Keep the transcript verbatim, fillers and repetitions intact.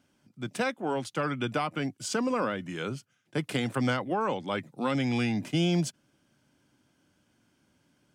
The tech world started adopting similar ideas that came from that world, like running lean teams,